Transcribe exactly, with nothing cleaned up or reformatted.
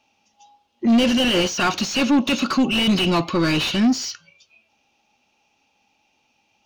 Nevertheless, after several difficult lending operations,